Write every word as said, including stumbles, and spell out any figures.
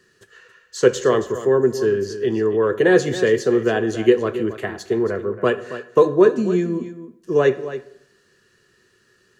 such strong performances in your work. And as you say, some of that is you get lucky with casting, whatever. But but what do you, like,